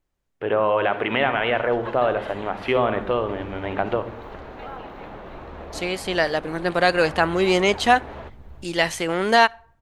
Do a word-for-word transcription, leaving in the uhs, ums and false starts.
Pero la primera me había re gustado las animaciones, todo, me, me, me encantó. Sí, sí, la, la primera temporada creo que está muy bien hecha. Y la segunda